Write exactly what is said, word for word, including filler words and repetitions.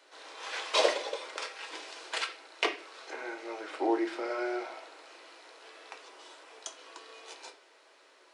And another forty-five.